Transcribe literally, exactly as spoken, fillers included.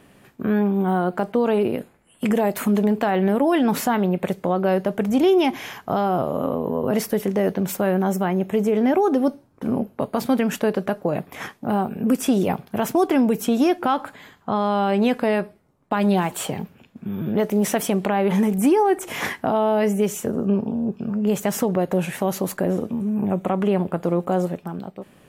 который играют фундаментальную роль, но сами не предполагают определения. Аристотель дает им свое название «предельные роды». Вот ну, посмотрим, что это такое. Бытие. Рассмотрим бытие как некое понятие. Это не совсем правильно делать. Здесь есть особая тоже философская проблема, которая указывает нам на то,